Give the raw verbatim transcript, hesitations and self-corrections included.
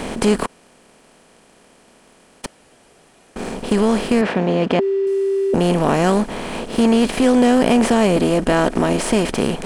Do he will hear from me again. Meanwhile, he need feel no anxiety about my safety.